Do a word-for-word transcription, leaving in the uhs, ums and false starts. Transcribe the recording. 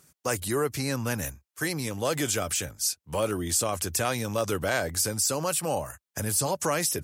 like European linen, premium luggage options, buttery soft Italian leather bags, and so much more. And it's all priced at